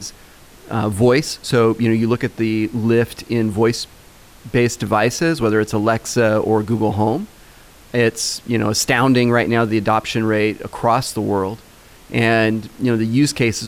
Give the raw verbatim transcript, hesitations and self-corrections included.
uh, voice. So, you know, you look at the lift in voice-based devices, whether it's Alexa or Google Home. It's, you know, astounding right now, the adoption rate across the world. And, you know, the use cases